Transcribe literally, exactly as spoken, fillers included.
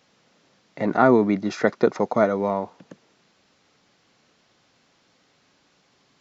and I will be distracted for quite A while